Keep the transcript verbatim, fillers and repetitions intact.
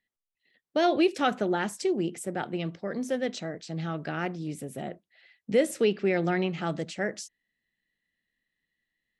Well, we've talked the last two weeks about the importance of the church and how God uses it. This week, we are learning how the church